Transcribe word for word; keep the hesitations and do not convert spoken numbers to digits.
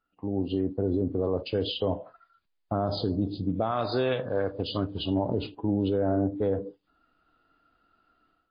esclusi per esempio dall'accesso a servizi di base, eh, persone che sono escluse anche